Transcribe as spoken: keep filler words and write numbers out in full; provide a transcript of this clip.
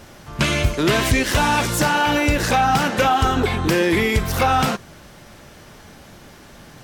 לפיכך צריך האדם להתחבר